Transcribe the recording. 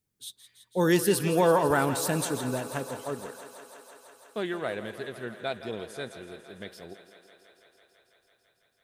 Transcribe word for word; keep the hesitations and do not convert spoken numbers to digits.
Or is this more around sensors and that type of hardware? Well, you're right. I mean, if, if you're not dealing with sensors, it, it makes a